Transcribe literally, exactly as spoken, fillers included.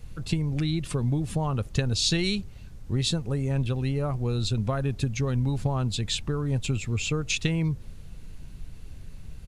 Team lead for MUFON of Tennessee. Recently, Angelia was invited to join MUFON's Experiencers research team.